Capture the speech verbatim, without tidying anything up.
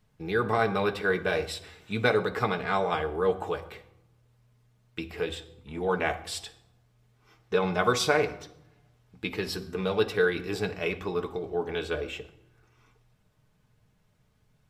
nearby military base. You better become an ally real quick, because you're next. They'll never say it, because the military is an apolitical organization.